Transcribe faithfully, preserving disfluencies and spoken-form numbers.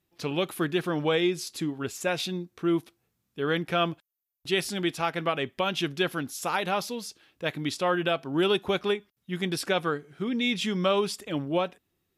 to look for different ways to recession-proof their income. Jason's going to be talking about a bunch of different side hustles that can be started up really quickly. You can discover who needs you most and what